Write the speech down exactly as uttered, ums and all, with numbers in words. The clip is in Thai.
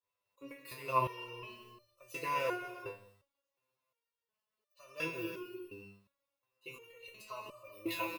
คุณเคยลอง consider ทางเลือกอื่นที่คุณเห็นชอบกว่านี้ไหมครับ